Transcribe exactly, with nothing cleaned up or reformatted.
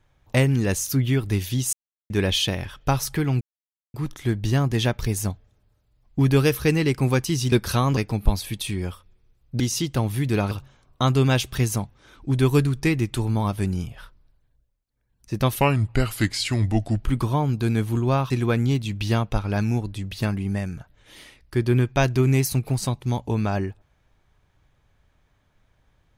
haine la souillure des vices de la chair, parce que l'on goûte le bien déjà présent, ou de réfréner les convoitises et de craindre récompense future, d'illicite en vue de leur un dommage présent, ou de redouter des tourments à venir. C'est enfin une perfection beaucoup plus grande de ne vouloir s'éloigner du bien par l'amour du bien lui-même, que de ne pas donner son consentement au mal,